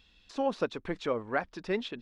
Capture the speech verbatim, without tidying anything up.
saw such a picture of rapt attention.